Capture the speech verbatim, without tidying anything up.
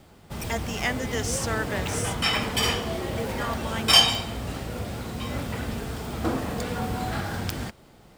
At the end of this service, if you're online,